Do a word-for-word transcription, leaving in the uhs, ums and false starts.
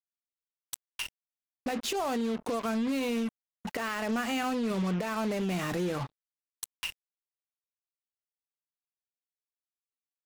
Laco-ni okoko angec i kare ma en onyumo dakone me aryo.